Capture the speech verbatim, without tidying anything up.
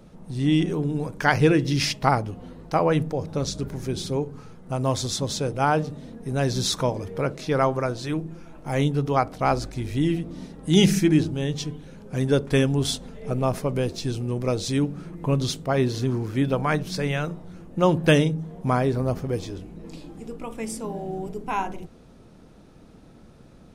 de uma carreira de Estado. Tal a importância do professor na nossa sociedade e nas escolas, para tirar o Brasil ainda do atraso que vive. Infelizmente, ainda temos analfabetismo no Brasil, quando os países desenvolvidos há mais de cem anos não têm mais analfabetismo. E do professor, do padre?